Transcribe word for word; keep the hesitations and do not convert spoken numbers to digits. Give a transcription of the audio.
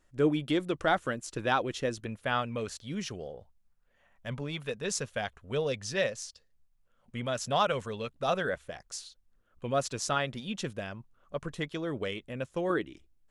though we give the preference to that which has been found most usual, and believe that this effect will exist, we must not overlook the other effects, but must assign to each of them a particular weight and authority.